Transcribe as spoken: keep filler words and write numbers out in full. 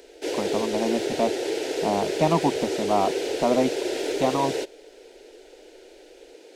করে, তখন দেখা যায় সেটা কেন করতেছে বা তারা কেন